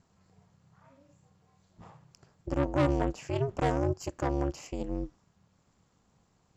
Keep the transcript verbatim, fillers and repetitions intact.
другой мультфильм про лунтика мультфильм